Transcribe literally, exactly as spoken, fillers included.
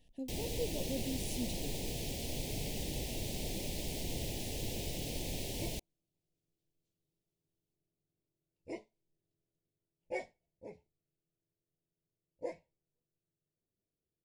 I wonder what would be suitable.